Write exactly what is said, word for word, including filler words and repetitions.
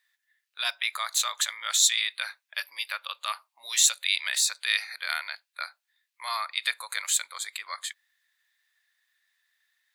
läpi katsauksen myös siitä, että mitä tota muissa tiimeissä tehdään. Että mä oon itse kokenut sen tosi kivaksi.